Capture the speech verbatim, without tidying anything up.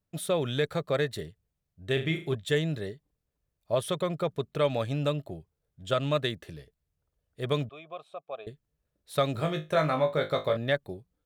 ରାଜବଂଶ ଉଲ୍ଲେଖ କରେ ଯେ ଦେବୀ ଉଜ୍ଜୈନରେ ଅଶୋକଙ୍କ ପୁତ୍ର ମହିନ୍ଦଙ୍କୁ ଜନ୍ମ ଦେଇଥିଲେ ଏବଂ ଦୁଇ ବର୍ଷ ପରେ ସଂଘମିତ୍ରା ନାମକ ଏକ କନ୍ୟାକୁ,